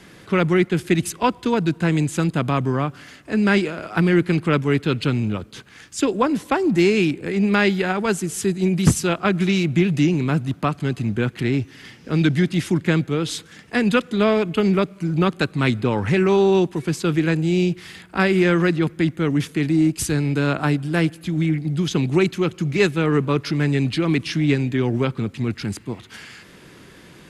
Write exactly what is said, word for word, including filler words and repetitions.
collaborator Felix Otto at the time in Santa Barbara, and my uh, American collaborator John Lott. So one fine day, in my, I was in this uh, ugly building, math department in Berkeley, on the beautiful campus, and John Lott knocked at my door. Hello, Professor Villani, I uh, read your paper with Felix, and uh, I'd like to we'll do some great work together about Riemannian geometry and your work on optimal transport.